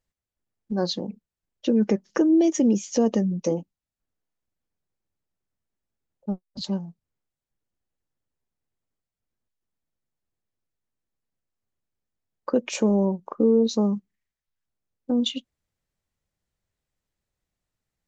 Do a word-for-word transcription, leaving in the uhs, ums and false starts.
맞아. 좀 이렇게 끝맺음이 있어야 되는데. 맞아. 그쵸. 그래서, 현실,